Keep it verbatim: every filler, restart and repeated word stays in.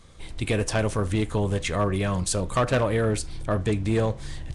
to get a title for a vehicle that you already own. So car title errors are a big deal.